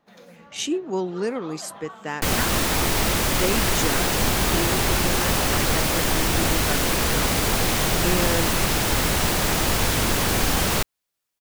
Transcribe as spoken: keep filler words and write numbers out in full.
She will literally spit that out. They just and